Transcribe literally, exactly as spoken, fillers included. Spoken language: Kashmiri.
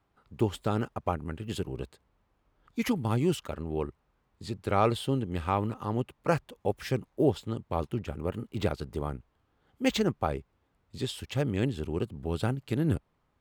دوستانہٕ اپارٹمنٹٕچ ضرورت۔ یہ چھ مایوس کرن وول ز درال سنٛد مےٚ ہاونہٕ آمت پرٛیتھ آپشن اوس نہٕ پالتو جانورن اجازت دوان۔ مےٚ چھنہٕ پے ز سہ چھا میٲنۍ ضرورت بوزان کنہٕ نہ۔